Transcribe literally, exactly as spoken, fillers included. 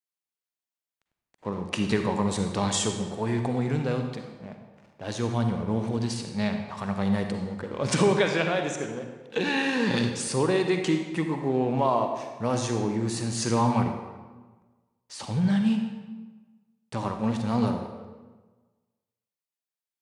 これを聞いてるか分かりませんけど、男子諸君こういう子もいるんだよっていうのね、ラジオファンには朗報ですよね。なかなかいないと思うけど、どうか知らないですけどね。それで結局こうまあラジオを優先するあまり、そんなにだからこの人なんだろう、